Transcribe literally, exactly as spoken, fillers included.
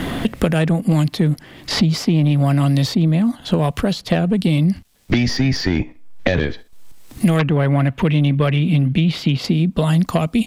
but I don't want to C C anyone on this email, so I'll press tab again. B C C, edit. Nor do I want to put anybody in B C C, blind copy.